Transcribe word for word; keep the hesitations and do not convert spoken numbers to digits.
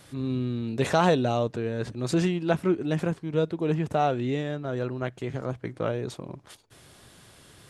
Mm, dejas de lado, te voy a decir. No sé si la, fru- la infraestructura de tu colegio estaba bien, había alguna queja respecto a eso.